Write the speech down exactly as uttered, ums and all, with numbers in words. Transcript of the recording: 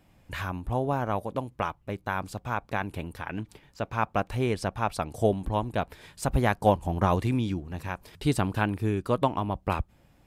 ทำเพราะว่าเราก็ต้องปรับไปตามสภาพการแข่งขันสภาพประเทศสภาพสังคมพร้อมกับทรัพยากรของเราที่มีอยู่นะครับที่สำคัญคือก็ต้องเอามาปรับ